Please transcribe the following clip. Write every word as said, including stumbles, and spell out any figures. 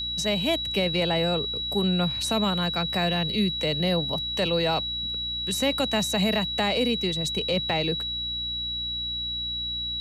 Se hetken vielä jo, kun samaan aikaan käydään Y T-neuvotteluja. Seko tässä herättää erityisesti epäily